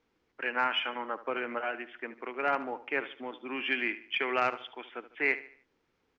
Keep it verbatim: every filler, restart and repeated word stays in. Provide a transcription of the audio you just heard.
prenašano na prvem radijskem programu, kjer smo združili čevljarsko srce